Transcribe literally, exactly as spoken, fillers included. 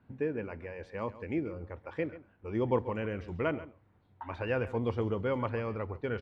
de la que se ha obtenido en Cartagena. Lo digo por poner en su plano. Más allá de fondos europeos, más allá de otras cuestiones.